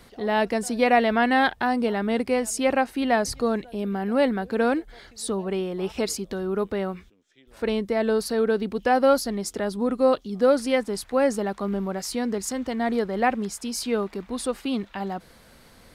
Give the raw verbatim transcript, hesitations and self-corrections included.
La canciller alemana Angela Merkel cierra filas con Emmanuel Macron sobre el ejército europeo. Frente a los eurodiputados en Estrasburgo y dos días después de la conmemoración del centenario del armisticio que puso fin a la